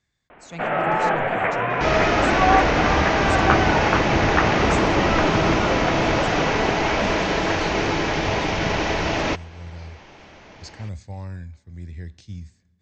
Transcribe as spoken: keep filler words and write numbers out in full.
Strength and conditioning It's kind of foreign for me to hear Keith